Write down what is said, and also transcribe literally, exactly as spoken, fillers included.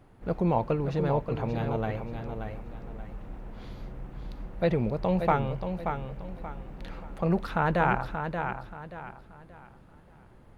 แล้วคุณหมอก็รู้ใช่ไหมว่าผมทำงานอะไรทำงานอะไรไปถึงผมก็ต้องฟังต้องฟังต้องฟังฟังลูกค้าด่าลูกค้าด่า